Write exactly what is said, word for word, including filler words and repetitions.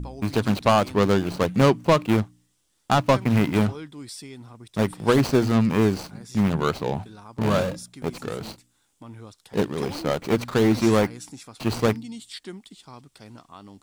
in different spots where they're just like, nope, fuck you. I fucking hate you. Like, racism is universal. Right. It's gross. It really sucks. It's crazy, like, just like,